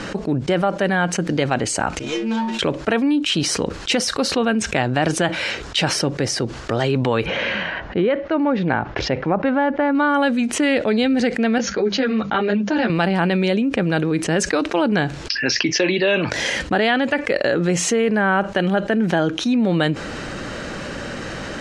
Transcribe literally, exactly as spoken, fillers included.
roku devatenáct set devadesát jedna vyšlo první číslo československé verze časopisu Playboy. Je to možná překvapivé téma, ale víc si o něm řekneme s koučem a mentorem Marianem Jelínkem na Dvojce. Hezké odpoledne. Hezký celý den. Mariane, tak vy si na tenhle ten velký moment